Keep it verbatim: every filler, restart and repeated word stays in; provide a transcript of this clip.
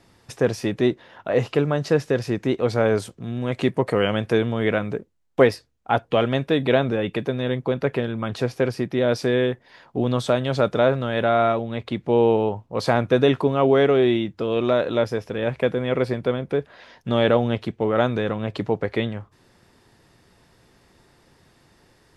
Manchester City, es que el Manchester City, o sea, es un equipo que obviamente es muy grande. Pues actualmente es grande, hay que tener en cuenta que el Manchester City hace unos años atrás no era un equipo, o sea, antes del Kun Agüero y todas la- las estrellas que ha tenido recientemente, no era un equipo grande, era un equipo pequeño.